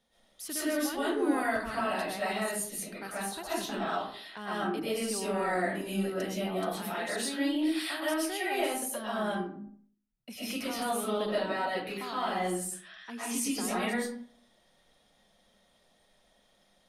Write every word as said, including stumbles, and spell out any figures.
So there's, so there's one, one more product that I had a specific question about. Um, it is your new Danielle Finder screen. And I was curious um, if you could tell us a little bit about it, because I see designers